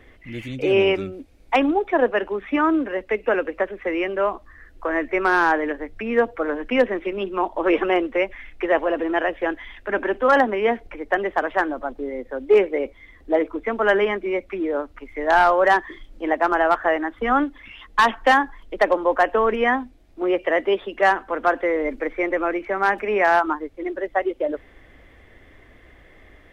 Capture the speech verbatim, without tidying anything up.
Definitivamente. Eh, hay mucha repercusión respecto a lo que está sucediendo con el tema de los despidos, por los despidos en sí mismos, obviamente, que esa fue la primera reacción, pero, pero todas las medidas que se están desarrollando a partir de eso, desde la discusión por la ley antidespidos, que se da ahora en la Cámara Baja de Nación, hasta esta convocatoria muy estratégica por parte del presidente Mauricio Macri a más de cien empresarios y a los